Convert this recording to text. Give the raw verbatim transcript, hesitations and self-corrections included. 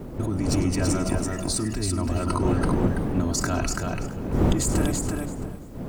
کو دیجیے اجازت، سنتے ہیں نوبھارت کو۔ نمسکار۔ اس طرح اس طرح